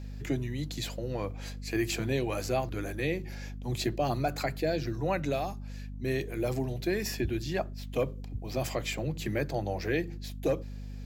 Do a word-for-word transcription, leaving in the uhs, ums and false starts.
nuits qui seront euh, sélectionnées au hasard de l'année. Donc c'est pas un matraquage, loin de là, mais la volonté c'est de dire stop aux infractions qui mettent en danger, stop